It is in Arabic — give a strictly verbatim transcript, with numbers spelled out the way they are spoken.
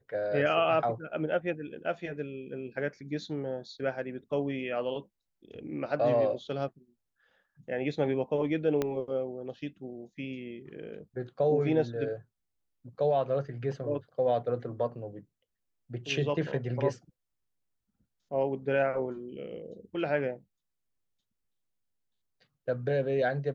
هي آه، كسباحة و... من افيد من افيد الحاجات للجسم. السباحه دي بتقوي عضلات ما حدش اه بيبص لها. يعني جسمك بيبقى قوي جدا و- ونشيط، وفي بتقوي وفي ناس بتبقى ال... بتقوي عضلات الجسم وبتقوي عضلات البطن وبتشد بالظبط. اه تفرد فقرات، الجسم. اه والدراع وكل حاجه يعني. طب ب- ب- يعني انت